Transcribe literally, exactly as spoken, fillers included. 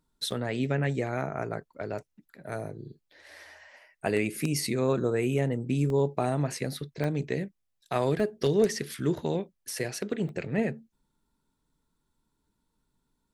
personas iban allá a la- a la- al, al edificio, lo veían en vivo, pam, hacían sus trámites. Ahora todo ese flujo se hace por internet.